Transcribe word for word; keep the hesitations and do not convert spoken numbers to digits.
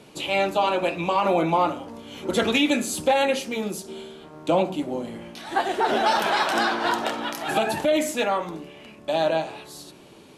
Hands on, it went mano a mano, which I believe in Spanish means donkey warrior. Let's face it, I'm badass.